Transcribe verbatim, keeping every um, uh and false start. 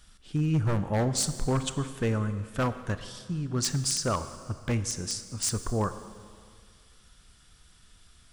He whom all supports were failing felt that he was himself a basis of support.